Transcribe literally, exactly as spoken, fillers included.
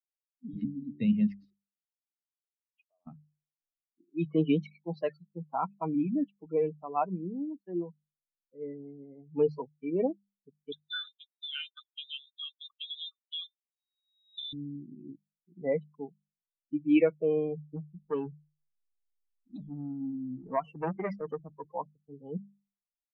E tem gente que... E tem gente que consegue sustentar a família, tipo, ganhando salário mínimo, sendo é, mãe solteira. E, né, tipo, se vira com o que tem. E eu acho bem interessante essa proposta também.